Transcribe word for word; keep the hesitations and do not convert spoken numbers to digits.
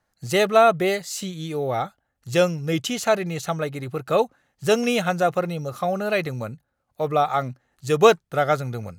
जेब्ला बे सी ई अ आ जों नैथि सारिनि सामलायगिरिफोरखौ जोंनि हान्जाफोरनि मोखाङावनो रायदोंमोन, अब्ला आं जोबोद रागा जोंदोंमोन!